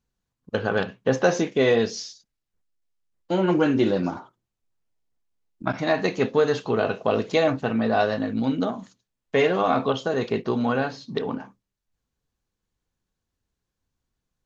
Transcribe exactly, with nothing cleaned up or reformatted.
Pues a ver, esta sí que es un buen dilema. Imagínate que puedes curar cualquier enfermedad en el mundo, pero a costa de que tú mueras de una.